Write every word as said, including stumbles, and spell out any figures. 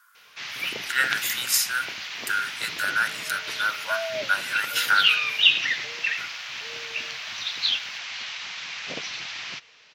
Il est le fils de Etana Isabella von Bayerichsen.